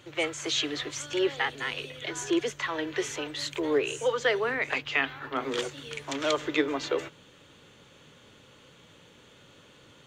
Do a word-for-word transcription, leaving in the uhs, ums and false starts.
Vince says she was with Steve that night, and Steve is telling the same story. What was I wearing? I can't remember. I'll never forgive myself.